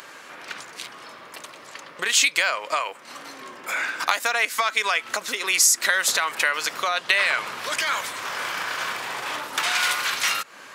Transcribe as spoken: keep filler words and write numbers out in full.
Where did she go? Oh. I thought I fucking, like, completely curb stomped her. I was like, god damn. Look out!